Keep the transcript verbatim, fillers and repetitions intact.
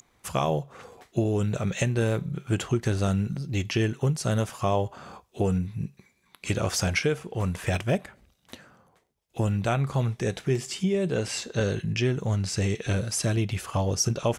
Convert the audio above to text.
Frau und am Ende betrügt er dann die Jill und seine Frau und geht auf sein Schiff und fährt weg. Und dann kommt der Twist hier, dass äh, Jill und Say, äh, Sally, die Frau, sind auf